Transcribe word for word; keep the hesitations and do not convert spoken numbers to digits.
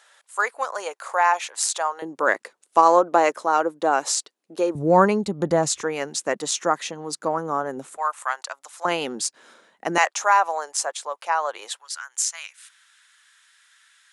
Frequently a crash of stone and brick, followed by a cloud of dust, gave warning to pedestrians that destruction was going on in the forefront of the flames, and that travel in such localities was unsafe.